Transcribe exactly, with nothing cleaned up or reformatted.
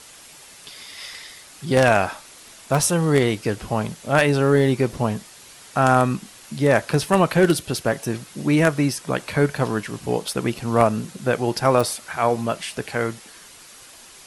Yeah, that's a really good point. That is a really good point. Um, yeah, because from a coder's perspective, we have these like code coverage reports that we can run that will tell us how much the code